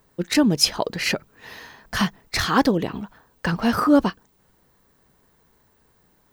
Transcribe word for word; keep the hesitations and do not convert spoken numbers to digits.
这么巧的事儿，看茶都凉了，赶快喝吧。